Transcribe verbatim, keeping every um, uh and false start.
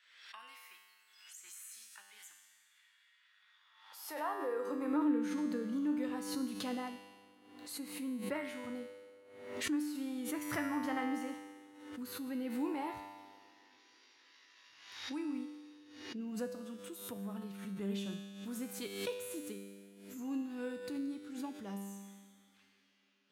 En effet, c'est si apaisant. Cela me remémore le jour de l'inauguration du canal. Ce fut une belle journée. Je me suis extrêmement bien amusée. Vous souvenez-vous, mère ? Oui, oui. Nous attendions tous pour voir les flûtes berrichonnes. Vous étiez excités. Vous ne teniez plus en place.